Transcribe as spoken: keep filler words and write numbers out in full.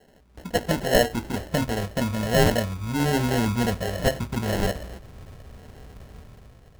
really, really good at that.